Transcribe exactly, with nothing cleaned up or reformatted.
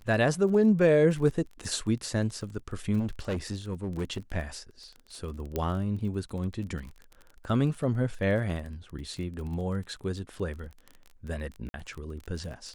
that as the wind bears with it the sweet scents of the perfumed places over which it passes, so the wine he was going to drink, coming from her fair hands, received a more exquisite flavor than it naturally possessed.